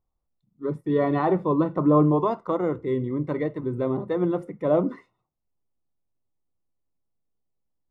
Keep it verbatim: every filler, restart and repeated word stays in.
بس يعني عارف والله، طب لو الموضوع اتكرر تاني وانت رجعت بالزمن هتعمل نفس الكلام؟